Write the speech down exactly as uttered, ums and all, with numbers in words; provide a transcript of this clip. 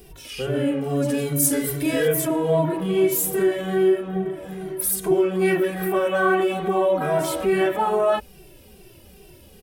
Trzej młodzieńcy w piecu ognistym wspólnie wychwalali Boga, śpiewali.